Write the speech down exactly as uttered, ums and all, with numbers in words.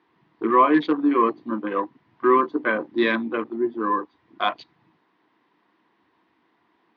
The rise of the automobile brought about the end of the resort at